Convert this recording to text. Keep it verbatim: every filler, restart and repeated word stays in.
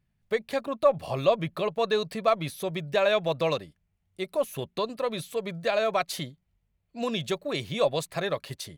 ଅପେକ୍ଷାକୃତ ଭଲ ବିକଳ୍ପ ଦେଉଥିବା ବିଶ୍ୱବିଦ୍ୟାଳୟ ବଦଳରେ ଏକ ସ୍ୱତନ୍ତ୍ର ବିଶ୍ୱବିଦ୍ୟାଳୟ ବାଛି ମୁଁ ନିଜକୁ ଏହି ଅବସ୍ଥାରେ ରଖିଛି।